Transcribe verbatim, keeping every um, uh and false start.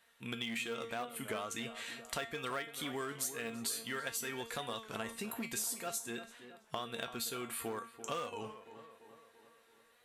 minutiae about Fugazi, type in the right keywords and your essay will come up, and I think we discussed it on the episode for O.